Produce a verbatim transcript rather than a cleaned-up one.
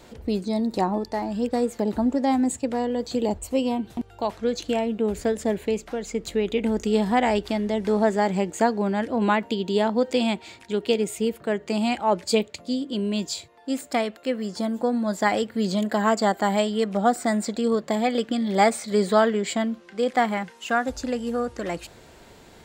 Vision क्या होता है? Hey guys, welcome to the MSK biology. Let's begin. Cockroach की आई डोर्सल सरफेस पर सिचुएटेड होती है। हर आई के अंदर दो हज़ार हेक्सागोनल ओमाटिडिया होते हैं जो कि रिसीव करते हैं ऑब्जेक्ट की इमेज। इस टाइप के विजन को मोज़ाइक विजन कहा जाता है। ये बहुत सेंसिटिव होता है लेकिन लेस रिजोल्यूशन देता है। शॉर्ट अच्छी लगी हो तो लाइक